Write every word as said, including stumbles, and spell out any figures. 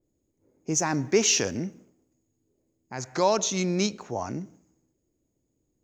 His ambition, as God's unique one,